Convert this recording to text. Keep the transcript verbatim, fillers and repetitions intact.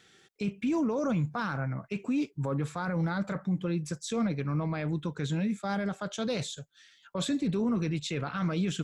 e più loro imparano. E qui voglio fare un'altra puntualizzazione che non ho mai avuto occasione di fare, la faccio adesso. Ho sentito uno che diceva: ah, ma io su